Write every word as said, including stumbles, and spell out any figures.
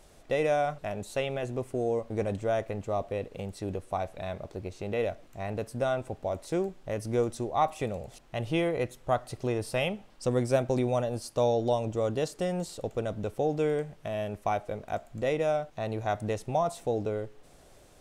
data, and same as before, we're gonna drag and drop it into the five M application data. And that's done for part two. Let's go to optionals, and here it's practically the same. So for example, you want to install long draw distance, open up the folder and five M app data, and you have this mods folder.